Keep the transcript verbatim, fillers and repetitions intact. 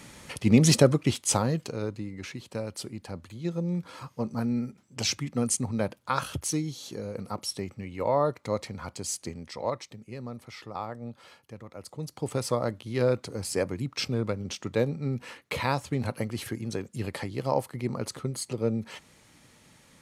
Die nehmen sich da wirklich Zeit, äh, die Geschichte zu etablieren. Und man, das spielt neunzehnhundertachtzig äh, in Upstate New York. Dorthin hat es den George, den Ehemann, verschlagen, der dort als Kunstprofessor agiert, ist sehr beliebt schnell bei den Studenten. Catherine hat eigentlich für ihn seine, ihre Karriere aufgegeben als Künstlerin.